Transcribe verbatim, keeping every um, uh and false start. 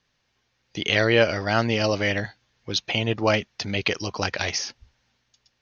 The area around the elevator was painted white to make it look like ice.